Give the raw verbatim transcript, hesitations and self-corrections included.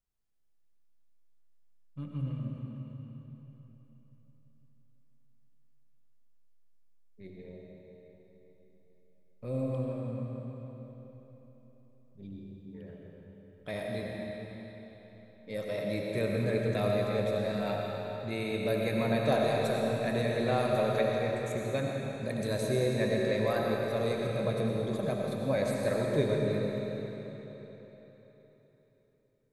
Kayak di ya kayak detail bener itu tahunya itu ya, misalnya di bagian mana itu ada misalnya ada yang bilang kalau kayak interview itu kan nggak dijelasin, nggak ada yang kelewat gitu. Kalau yang kita baca buku itu kan dapat semua ya secara utuh ya Bang.